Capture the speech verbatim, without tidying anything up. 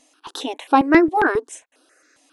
I can't find my words.